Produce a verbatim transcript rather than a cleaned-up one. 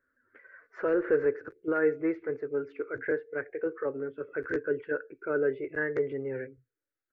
Soil physics applies these principles to address practical problems of agriculture, ecology, and engineering.